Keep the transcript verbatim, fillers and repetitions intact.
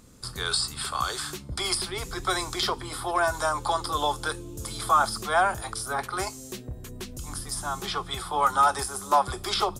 Square c five. b three, preparing bishop e four and then control of the d five square, exactly. King c seven, bishop e four, now this is lovely. Bishop